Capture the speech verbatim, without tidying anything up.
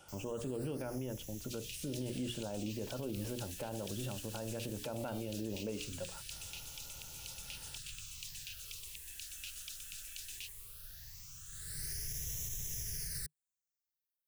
想说这个热干面从这个字面意思来理解，它都已经是很干的，我就想说它应该是个干拌面这种类型的吧。